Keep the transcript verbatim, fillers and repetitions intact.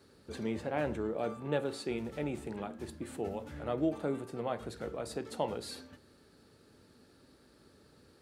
To me, he said, "Andrew, I've never seen anything like this before." And I walked over to the microscope. I said, "Thomas,